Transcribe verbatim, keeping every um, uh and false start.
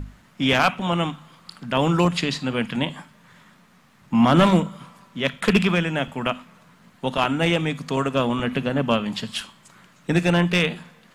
ఈ యాప్ మనం డౌన్లోడ్ చేసిన వెంటనే మనము ఎక్కడికి వెళ్ళినా కూడా ఒక అన్నయ్య మీకు తోడుగా ఉన్నట్టుగానే భావించవచ్చు. ఎందుకనంటే